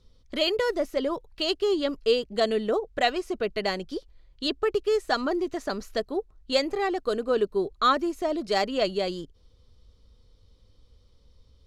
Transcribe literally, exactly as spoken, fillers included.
రెండో దశలో కెకెఎంఎ గనుల్లో ప్రవేశపెట్టడానికి ఇప్పటికే సంబంధిత సంస్థకు యంత్రాల కొనుగోలుకు ఆదేశాలు జారీ అయ్యాయి.